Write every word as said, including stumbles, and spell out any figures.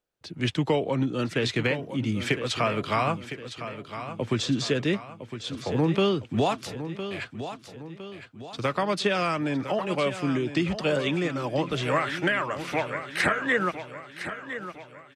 Hvis du går og nyder en flaske vand i de femogtredive grader, og politiet ser det, så får du en bøde. What? Ja. Så der kommer til at rende en ordentlig røvfuld dehydreret englænder rundt og siger,